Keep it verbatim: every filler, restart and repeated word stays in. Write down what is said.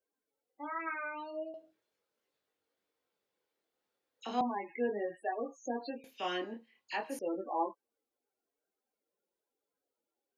Bye. Oh my goodness, that was such a fun episode of All